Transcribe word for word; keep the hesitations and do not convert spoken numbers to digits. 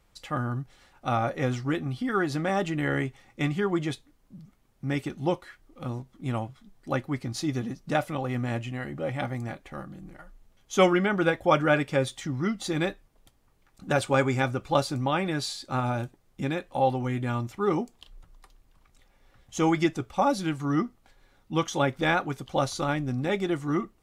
term uh, as written here is imaginary, and here we just make it look, uh, you know, like we can see that it's definitely imaginary by having that term in there. So remember that quadratic has two roots in it. That's why we have the plus and minus uh, in it all the way down through. So we get the positive root, looks like that with the plus sign. The negative root